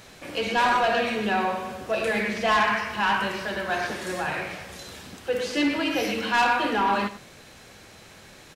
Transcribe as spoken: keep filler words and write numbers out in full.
is not whether you know what your exact path is for the rest of your life, but simply that you have the knowledge